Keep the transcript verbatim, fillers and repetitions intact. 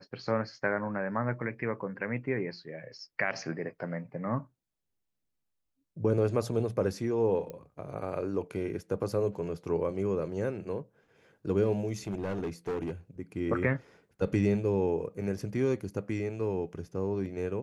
personas están hagan una demanda colectiva contra mi tío y eso ya es cárcel directamente, ¿no? Bueno, es más o menos parecido a lo que está pasando con nuestro amigo Damián, ¿no? Lo veo muy similar la historia, de ¿Por que qué? está pidiendo, en el sentido de que está pidiendo prestado dinero